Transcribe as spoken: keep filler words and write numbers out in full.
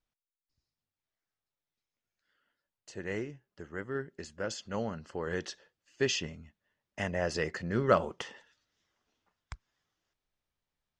Today the river is best known for its fishing and as a canoe route.